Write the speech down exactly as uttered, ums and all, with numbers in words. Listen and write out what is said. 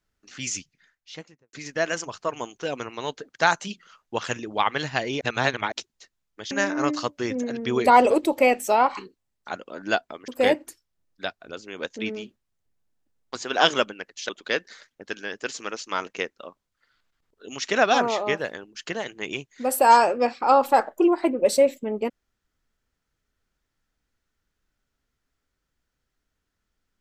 تنفيذي. الشكل التنفيذي ده لازم اختار منطقه من المناطق بتاعتي واخلي واعملها ايه زي ما انا معاك. مش انا انا اتخضيت، قلبي مم. ده على وقف. الاوتوكاد صح؟ على... لا مش اوتوكاد. اوتوكاد. لا لازم يبقى ثري دي، مم. بس بالاغلب انك تشتغل اوتوكاد هت- ترسم الرسم على الكاد. اه المشكله اه بقى مش اه كده، المشكله ان ايه. بس اه آه، فكل واحد بيبقى شايف من جنب.